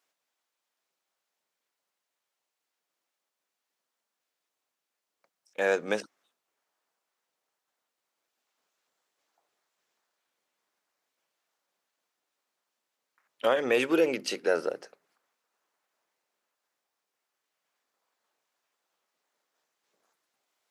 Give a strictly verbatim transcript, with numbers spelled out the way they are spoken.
Evet, mes Aynen, mecburen gidecekler zaten.